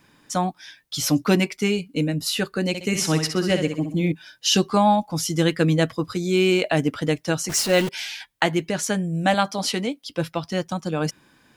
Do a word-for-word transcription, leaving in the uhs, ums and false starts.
qui sont connectés et même surconnectés sont exposés à des contenus choquants, considérés comme inappropriés, à des prédateurs sexuels, à des personnes mal intentionnées qui peuvent porter atteinte à leur